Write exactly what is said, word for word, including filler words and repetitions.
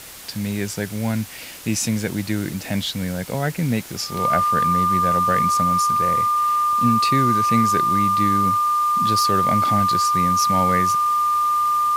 to me is like one these things that we do intentionally, like, oh, I can make this little effort and maybe that'll brighten someone's day. And two, the things that we do just sort of unconsciously in small ways